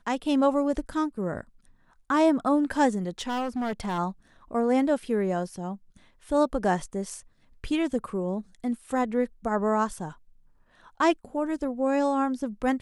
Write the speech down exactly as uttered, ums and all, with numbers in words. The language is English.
I came over with a conqueror. I am own cousin to Charles Martel, Orlando Furioso, Philip Augustus, Peter the Cruel, and Frederick Barbarossa. I quarter the royal arms of Brent